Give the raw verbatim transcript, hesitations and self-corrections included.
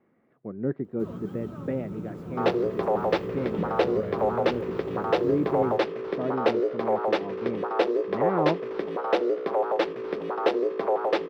When Nurkic goes to the bench, bam, he got scanned. Bam, three big starting games coming up in all games. Now,